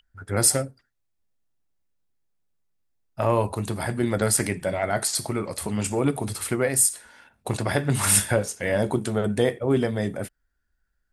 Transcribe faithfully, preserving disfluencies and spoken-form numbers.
مدرسة. اه كنت بحب المدرسة جدا على عكس كل الأطفال، مش بقولك كنت طفل بائس. كنت بحب المدرسة يعني. أنا كنت بتضايق قوي لما يبقى